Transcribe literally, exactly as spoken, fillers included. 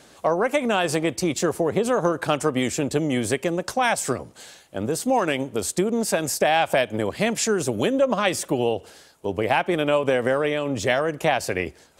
are recognizing a teacher for his or her contribution to music in the classroom. And this morning, the students and staff at New Hampshire's Windham High School will be happy to know their very own Jared Cassidy